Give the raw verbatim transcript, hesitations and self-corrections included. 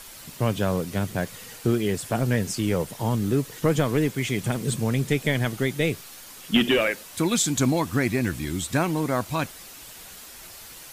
Prajal Ganpak, who is founder and C E O of On Loop. Prajal, really appreciate your time this morning. Take care and have a great day. You do. To listen to more great interviews, download our podcast.